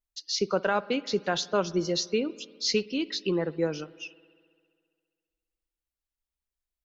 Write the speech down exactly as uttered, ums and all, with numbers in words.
psicotròpics i trastorns digestius, psíquics i nerviosos.